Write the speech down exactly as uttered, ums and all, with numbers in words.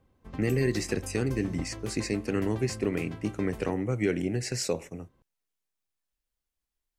Nelle registrazioni del disco si sentono nuovi strumenti come tromba, violino e sassofono.